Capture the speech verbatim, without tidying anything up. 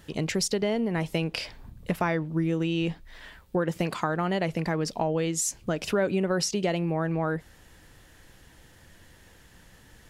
interested in. And I think if I really were to think hard on it, I think I was always, like, throughout university getting more and more